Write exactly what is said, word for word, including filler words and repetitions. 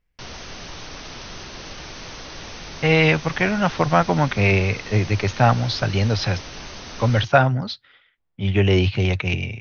Eh, porque era una forma como que de, de que estábamos saliendo, o sea, conversábamos y yo le dije a ella que